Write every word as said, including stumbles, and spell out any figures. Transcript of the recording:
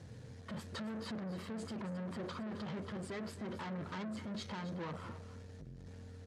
Das Tor zu den Befestigungen zertrümmerte Hector selbst mit einem einzigen Steinwurf.